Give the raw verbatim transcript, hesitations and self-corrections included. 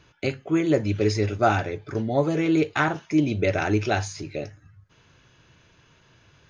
è quella di preservare e promuovere le arti liberali classiche.